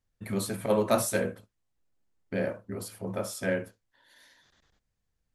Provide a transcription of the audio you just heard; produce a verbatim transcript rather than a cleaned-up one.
O que você falou tá certo. É, o que você falou tá certo.